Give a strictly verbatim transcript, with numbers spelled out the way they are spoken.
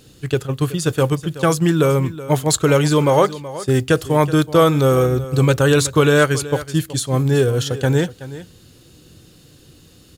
Du quatre L Tofi, ça fait un peu plus de quinze mille euh, enfants scolarisés au Maroc. C'est quatre-vingt-deux tonnes euh, de matériel scolaire et sportif qui sont amenés euh, chaque année.